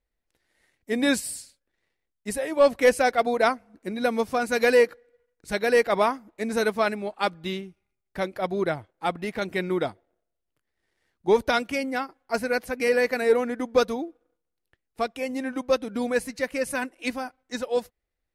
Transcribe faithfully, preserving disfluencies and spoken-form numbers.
Innis isa ifa of keessaa qabuudha. Inni lammaffaan sagalee sagalee qaba. Inni sadaffaan immoo abdii kan qabuudha. Abdii kan kennuudha. Gooftaan keenya asirratti sagalee kana yeroo inni dubbatu, fakkeenyi inni dubbatu duumessicha keessaan ifa isa of